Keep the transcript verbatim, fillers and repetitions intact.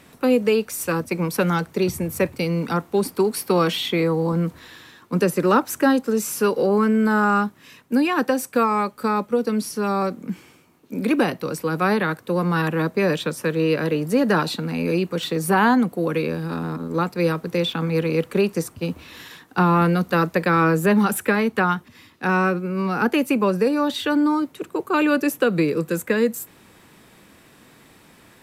ilgspējīgs, cik mums sanāk trīsdesmit septiņi ar pus tūkstoši, un, un tas ir labs skaitlis. Un, nu jā, tas, kā, kā protams, gribētos, lai vairāk tomēr pievēršas arī, arī dziedāšanai, jo īpaši zēnu kori Latvijā patiešām ir, ir kritiski nu, tā, tā kā zemā skaitā. Attiecībā uz dejošanu tur kaut kā ļoti stabili tas skaits.